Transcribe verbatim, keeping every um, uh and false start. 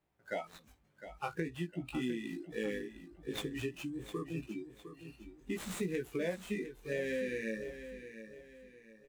Acredito que é, esse objetivo foi cumprido. Isso se reflete é,